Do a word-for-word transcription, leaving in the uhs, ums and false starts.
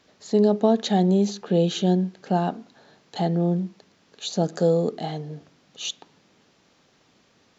Singapore Chinese Recreation Club Penjuru Circle and